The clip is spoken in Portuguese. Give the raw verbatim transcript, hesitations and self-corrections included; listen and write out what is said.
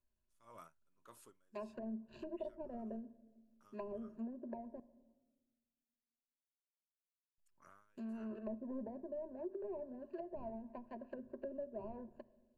Falar. Nunca fui, mas Bastante. Chique pra já. caramba. Mas Aham. muito bom também. Ai, E cara. o nosso Bourbon também é muito bom, muito legal. Ano passado foi super legal.